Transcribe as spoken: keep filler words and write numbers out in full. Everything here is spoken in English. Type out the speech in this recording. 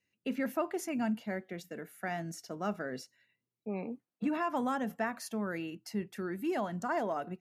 if you're focusing on characters that are friends to lovers, mm. you have a lot of backstory to, to reveal in dialogue.